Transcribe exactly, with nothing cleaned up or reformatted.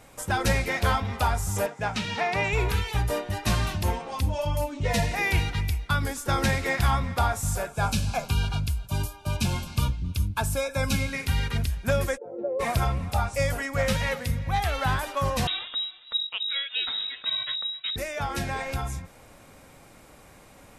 The reggae ambassador, hey, oh, oh, oh, yeah, hey, I'm Mister Reggae ambassador, hey. I say them really love it, everywhere, everywhere I go, day or night.